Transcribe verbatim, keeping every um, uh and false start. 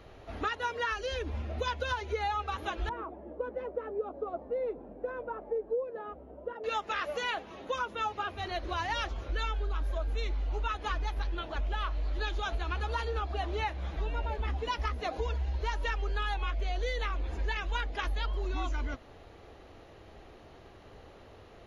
Madame Lalim, quand on y est ambassadeur, quand les amis sont sortis, dans ma figure là, les amis ont passé, pour faire ou pas faire nettoyage, les gens ont sorti, ou pas garder cette mangrate là, je ne vois pas. Madame Lalim en premier, ou maman il a cassé boule, deuxième moun nan est maté, li la, la voix cassé pour yo.